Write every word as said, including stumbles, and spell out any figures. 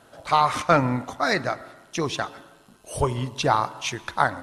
他很快的就想回家去看